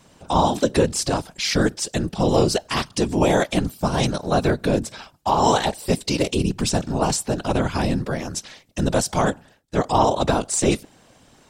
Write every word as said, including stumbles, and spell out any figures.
All the good stuff, shirts and polos, activewear, and fine leather goods, all at fifty to eighty percent less than other high-end brands. And the best part, they're all about safe,